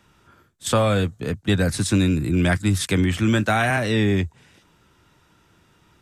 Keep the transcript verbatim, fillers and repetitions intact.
så øh, bliver det altid sådan en, en mærkelig skamyssel. Men der er... Øh,